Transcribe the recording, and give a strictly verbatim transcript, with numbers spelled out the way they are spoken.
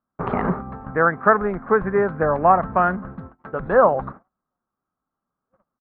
They're incredibly inquisitive. They're a lot of fun. The milk